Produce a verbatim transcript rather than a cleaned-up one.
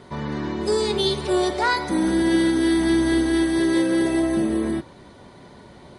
海深く